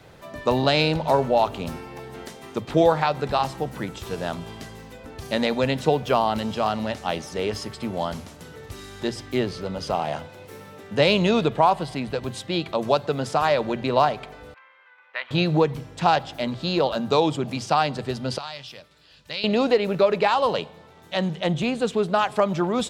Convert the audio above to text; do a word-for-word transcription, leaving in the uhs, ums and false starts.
The lame are walking. The poor have the gospel preached to them. And they went and told John, and John went, Isaiah sixty-one, this is the Messiah. They knew the prophecies that would speak of what the Messiah would be like, that he would touch and heal, and those would be signs of his messiahship. They knew that he would go to Galilee, and, and Jesus was not from Jerusalem.